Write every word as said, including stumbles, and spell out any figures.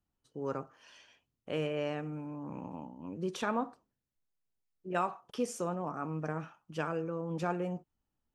scuro. Ehm, diciamo che gli occhi sono ambra, giallo, un giallo